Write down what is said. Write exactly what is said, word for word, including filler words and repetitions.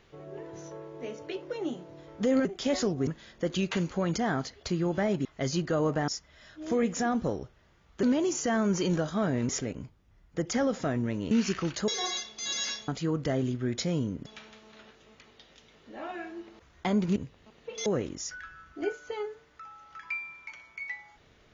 There's Big Winnie. There are kettle wisdom that you can point out to your baby as you go about. For example, the many sounds in the home, whistling, the telephone ringing, musical talk, to your daily routine. Hello. And boys. Listen.